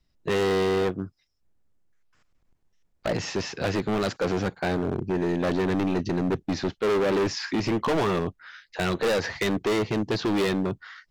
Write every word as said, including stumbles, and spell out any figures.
Eh, pues es así como las casas acá, ¿no? Que le- la llenan y le llenan de pisos, pero igual es, es incómodo. O sea, no creas, gente, gente subiendo.